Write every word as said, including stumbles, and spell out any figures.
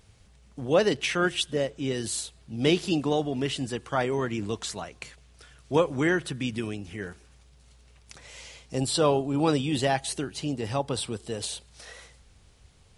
what a church that is making global missions a priority looks like, what we're to be doing here. And so we want to use Acts thirteen to help us with this.